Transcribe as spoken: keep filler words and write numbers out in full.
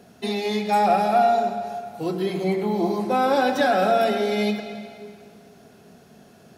खुद ही डूबा जाएगा।